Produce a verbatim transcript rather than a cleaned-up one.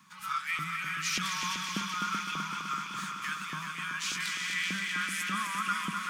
فقیر شاه گدای شیر یزدانم